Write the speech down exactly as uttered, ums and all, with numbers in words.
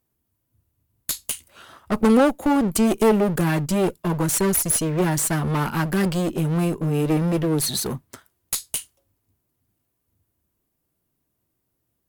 Okpomọkụ dị elu ga-adị ogo Celsius iri asaa ma agaghị enwe ohere mmiri ozuzo.